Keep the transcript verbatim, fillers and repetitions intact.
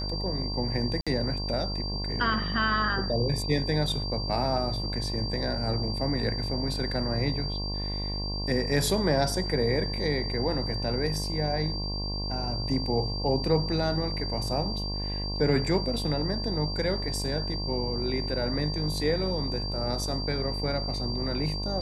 con, con gente que ya no está, tipo que, que Ajá. tal vez sienten a sus papás o que sienten a algún familiar que fue muy cercano a ellos. Eh, eso me hace creer que, que, bueno, que tal vez sí hay ah, tipo otro plano al que pasamos, pero yo personalmente no creo que sea tipo literalmente un cielo donde está San Pedro afuera pasando una lista.